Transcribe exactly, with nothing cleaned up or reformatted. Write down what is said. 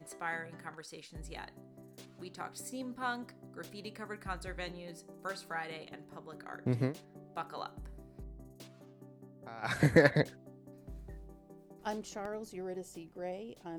inspiring conversations yet. We talked steampunk, graffiti-covered concert venues, First Friday, and public art. Mm-hmm. Buckle up. Uh. I'm Charles Eurydice Gray. I'm